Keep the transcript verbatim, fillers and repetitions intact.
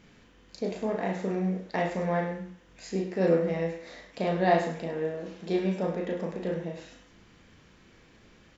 headphone iphone iphone one speaker don't have camera iphone camera gaming computer computer don't have